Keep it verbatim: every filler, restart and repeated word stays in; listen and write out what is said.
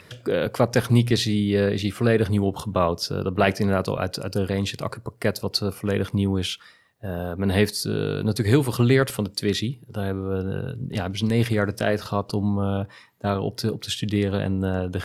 Uh, qua techniek is hij, uh, is hij volledig nieuw opgebouwd. Uh, dat blijkt inderdaad al uit, uit de range, het accupakket wat uh, volledig nieuw is. Uh, men heeft uh, natuurlijk heel veel geleerd van de Twizy. Daar hebben we uh, ja, hebben ze negen jaar de tijd gehad om uh, daar op te, op te studeren en uh, de